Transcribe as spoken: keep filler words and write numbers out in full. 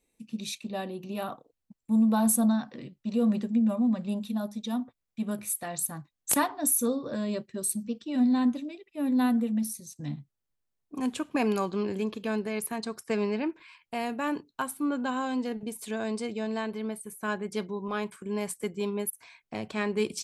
ilişkilerle ilgili ya, bunu ben sana e, biliyor muydum bilmiyorum ama linkini atacağım, bir bak istersen. Sen nasıl e, yapıyorsun? Peki yönlendirmeli mi, yönlendirmesiz mi? Yani çok memnun oldum. Linki gönderirsen çok sevinirim. Ee, ben aslında daha önce bir süre önce yönlendirmesi sadece bu mindfulness dediğimiz e, kendi